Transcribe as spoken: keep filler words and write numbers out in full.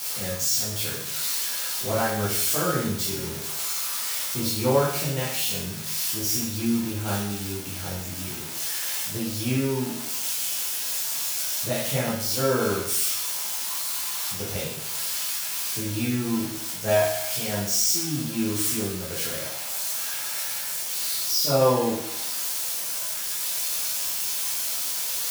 and centered. What I'm referring to is your connection with the you behind the you behind the you. The you that can observe the pain. The you that can see you feeling the betrayal. So,